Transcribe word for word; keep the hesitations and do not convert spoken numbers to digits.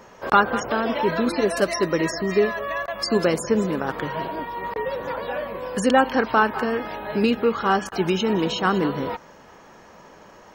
पाकिस्तान के दूसरे सबसे बड़े सूबे सूबे सिंध में वाक़ है। जिला थरपारकर मीरपुर खास डिवीजन में शामिल है।